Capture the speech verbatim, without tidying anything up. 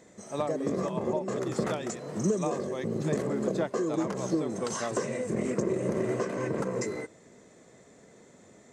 Although it was like hot when you skated last week, even with a jacket done up, I still feel cold.